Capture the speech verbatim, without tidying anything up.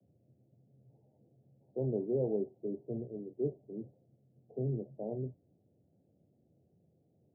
From the railway station in the distance came the sound of